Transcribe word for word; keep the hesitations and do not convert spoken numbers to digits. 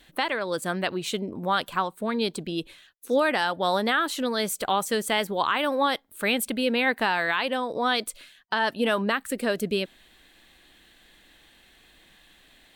federalism, that we shouldn't want California to be Florida. Well, a nationalist also says, well, I don't want France to be America, or I don't want, uh, you know, Mexico to be